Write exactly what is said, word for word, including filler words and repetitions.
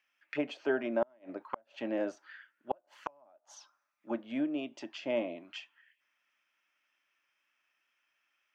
Page thirty-nine, the question is, what thoughts would you need to change